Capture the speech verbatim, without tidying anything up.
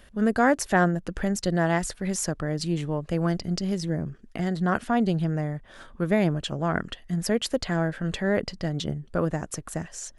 When the guards found that the prince did not ask for his supper as usual, they went into his room, and, not finding him there, were very much alarmed, and searched the tower from turret to dungeon, but without success.